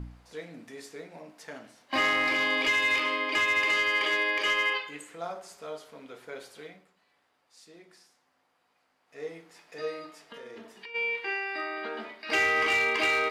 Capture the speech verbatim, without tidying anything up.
string, D string on tenth. E flat starts from the first string, six, eight, eight, eight.